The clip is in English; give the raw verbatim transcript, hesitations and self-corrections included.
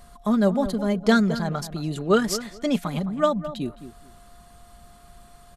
Honour, what have I done that I must be used worse than if I had robbed you?